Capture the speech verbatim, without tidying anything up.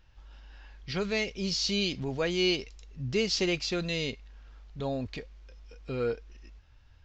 Je vais ici, vous voyez, désélectionner donc euh,